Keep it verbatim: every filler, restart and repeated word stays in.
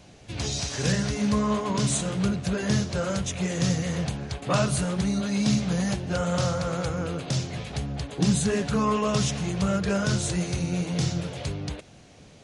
Krenimo sa mrtve tačke, bar za milimetar, uz ekološki magazin.